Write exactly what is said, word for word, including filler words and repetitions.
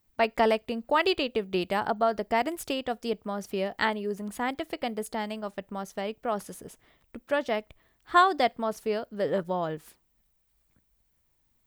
by collecting quantitative data about the current state of the atmosphere and using scientific understanding of atmospheric processes to project how the atmosphere will evolve.